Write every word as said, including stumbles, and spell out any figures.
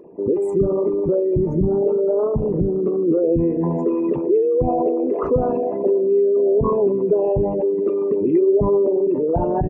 It's your face, my long embrace. You won't cry and you won't beg. You won't lie